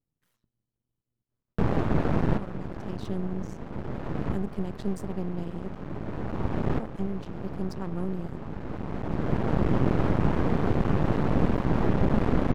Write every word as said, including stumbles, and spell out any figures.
meditations and the connections that have been made, our energy becomes harmonious.